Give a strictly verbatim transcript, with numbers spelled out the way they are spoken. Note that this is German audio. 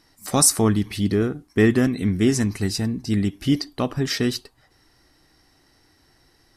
Phospholipide bilden im Wesentlichen die Lipid-Doppelschicht